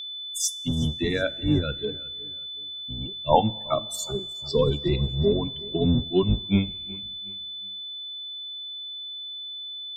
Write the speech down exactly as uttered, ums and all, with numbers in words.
Die der Erde. Die Raumkapsel soll den Mond umrunden.